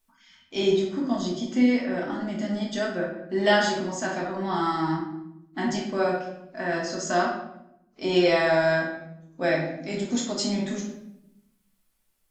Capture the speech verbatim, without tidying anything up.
Et du coup, quand j'ai quitté euh, un de mes derniers jobs, là, j'ai commencé à faire vraiment un, un deep work euh, sur ça. Et euh, ouais, et du coup, je continue toujours.